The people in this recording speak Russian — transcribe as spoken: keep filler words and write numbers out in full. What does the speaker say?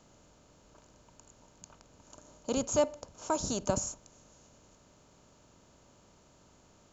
рецепт фахитос